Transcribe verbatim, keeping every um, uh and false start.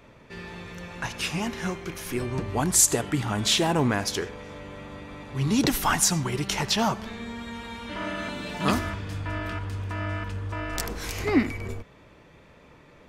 I can't help but feel we're one step behind Shadow Master. We need to find some way to catch up. Huh? Hmm.